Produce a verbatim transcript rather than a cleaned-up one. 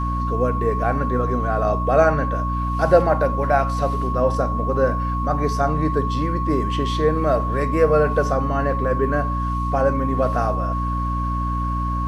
කවර්ඩේ ගන්නට ඒ වගේම ඔයාලා බලන්නට අද මට ගොඩාක් සතුටු දවසක්. මොකද මගේ සංගීත ජීවිතයේ විශේෂයෙන්ම රෙගේ වලට සම්මානයක් ලැබෙන පළවෙනි වතාව.